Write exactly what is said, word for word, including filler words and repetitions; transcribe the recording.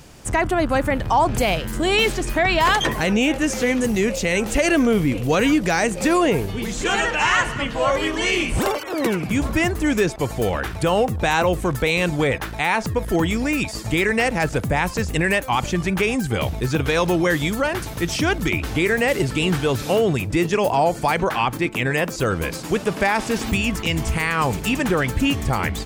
Skyped to my boyfriend all day. Please, just hurry up. I need to stream the new Channing Tatum movie. What are you guys doing? We should have asked before we leased. You've been through this before. Don't battle for bandwidth. Ask before you lease. GatorNet has the fastest internet options in Gainesville. Is it available where you rent? It should be. GatorNet is Gainesville's only digital all-fiber optic internet service with the fastest speeds in town, even during peak times.